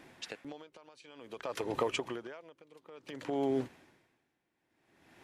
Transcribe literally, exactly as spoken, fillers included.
Momentan mașina nu e dotată cu cauciucurile de iarnă pentru că timpul